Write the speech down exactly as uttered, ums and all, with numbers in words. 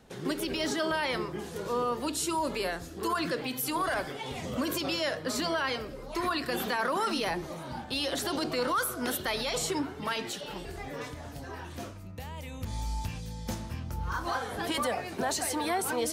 Мы тебе желаем э, в учебе только пятерок. Мы тебе желаем только здоровья. И чтобы ты рос настоящим мальчиком. Федя, наша семья, семья